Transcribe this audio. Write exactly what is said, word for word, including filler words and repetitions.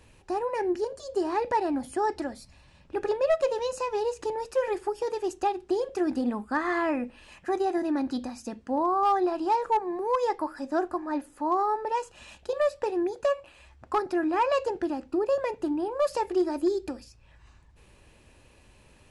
dar un ambiente ideal para nosotros. Lo primero que deben saber es que nuestro refugio debe estar dentro del hogar, rodeado de mantitas de polar y algo muy acogedor como alfombras que nos permitan controlar la temperatura y mantenernos abrigaditos.